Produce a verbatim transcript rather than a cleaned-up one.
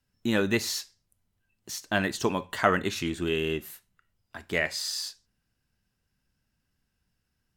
you know, this, and it's talking about current issues with, I guess,